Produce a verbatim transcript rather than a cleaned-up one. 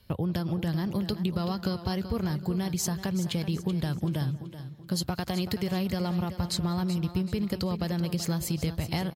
perundang-undangan untuk dibawa ke paripurna guna disahkan menjadi undang-undang. Kesepakatan itu diraih dalam rapat semalam yang dipimpin Ketua Badan Legislasi D P R